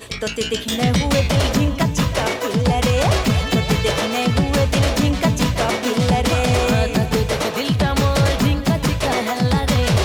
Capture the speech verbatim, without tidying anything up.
तोते देखने हुए दिल झिंका चिका पिल्ला रे, तोते देखने हुए दिल झिंका चिका पिल्ला रे, तोते देख दिल का मोर झिंका चिका हल्ला रे,